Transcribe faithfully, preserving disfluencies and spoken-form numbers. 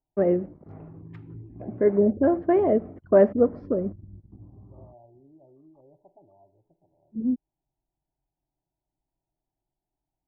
Mas a pergunta foi essa. Quais essas opções? Aí, aí, aí é sacanagem, é sacanagem.